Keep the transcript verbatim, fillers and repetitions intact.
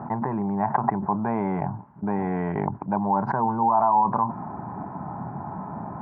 gente elimina estos tiempos de, de, de moverse de un lugar a otro.